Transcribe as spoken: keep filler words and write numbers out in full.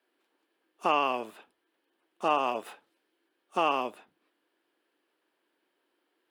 of, of, of.